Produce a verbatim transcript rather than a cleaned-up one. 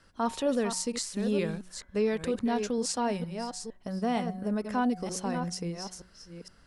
After their sixth year, they are taught natural science, and then the mechanical sciences.